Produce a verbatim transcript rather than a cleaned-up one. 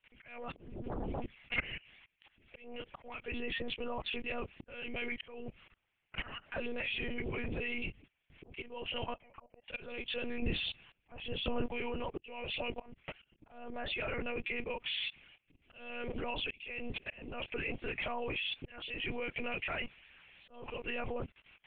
Thing of quiet musicians with lots of video, uh, very cool. As an issue with the keyboard, so I can totally turning this passenger side wheel, not the driver side one. Um, as you got another gearbox um, last weekend, and I've put it into the car, which now seems to be working okay. So I've got the other one.